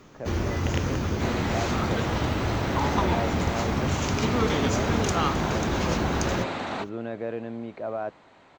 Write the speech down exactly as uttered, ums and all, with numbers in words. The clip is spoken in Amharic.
ብዙ ነገርንም ይቀባል